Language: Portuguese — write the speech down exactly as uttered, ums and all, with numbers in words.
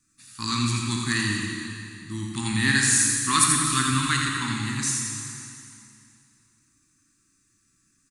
Falamos um pouco aí do Palmeiras. Próximo episódio não vai ter Palmeiras.